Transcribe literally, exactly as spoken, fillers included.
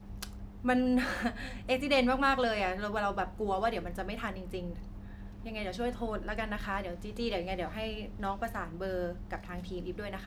มันเอ็กซิเดนต์มากๆเลยอ่ะเราเราแบบกลัวว่าเดี๋ยวมันจะไม่ทันจริงๆยังไงเดี๋ยวช่วยโทรแล้วกันนะคะเดี๋ยวจี้จี้เดี๋ยวยังไงเดี๋ยวให้น้องประสานเบอร์กับทางทีมอีฟด้วยนะคะ